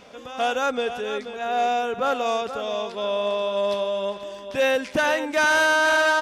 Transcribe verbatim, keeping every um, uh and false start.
حرمت کربلا آقا دلتنگم